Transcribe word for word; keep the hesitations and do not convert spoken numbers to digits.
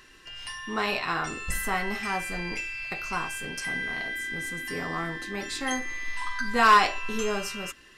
My um, son has an, a class in ten minutes. This is the alarm to make sure that he goes to his